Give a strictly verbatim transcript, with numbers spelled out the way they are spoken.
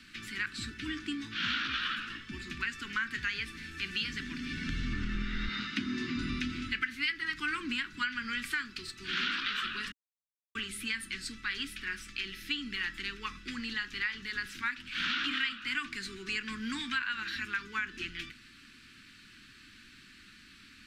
Será su último. Por supuesto, más detalles en Vías Deportivas. El presidente de Colombia, Juan Manuel Santos, condenó el secuestro de policías en su país tras el fin de la tregua unilateral de las FARC y reiteró que su gobierno no va a bajar la guardia en el